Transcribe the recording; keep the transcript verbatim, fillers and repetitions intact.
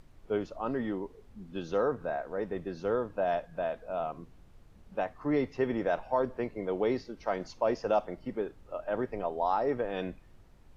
those under you deserve that, right? They deserve that that um, that creativity, that hard thinking, the ways to try and spice it up and keep it uh, everything alive. And